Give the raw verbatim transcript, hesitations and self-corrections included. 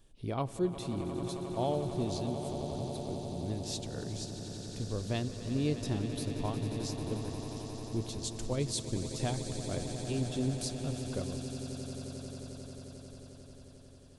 He offered to use all his influence with ministers to prevent any attempts upon his liberty, which has twice been attacked by the agents of government.